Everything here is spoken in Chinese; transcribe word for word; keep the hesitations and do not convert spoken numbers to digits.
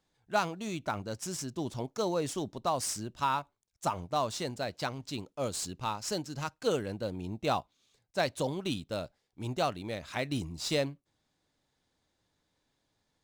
让绿党的支持度从个位数不到 百分之十 涨到现在将近 百分之二十， 甚至他个人的民调在总理的民调里面还领先